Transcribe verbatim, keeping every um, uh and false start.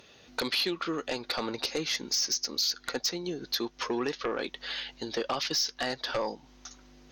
Computer and communication systems continue to proliferate in the office and home.